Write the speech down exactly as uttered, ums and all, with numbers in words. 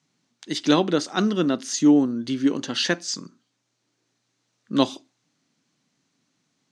Ich glaube, dass andere Nationen, die wir unterschätzen, noch